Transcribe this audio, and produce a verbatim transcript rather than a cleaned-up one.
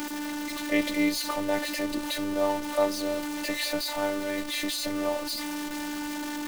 It is connected to known as the Texas Highway System roads.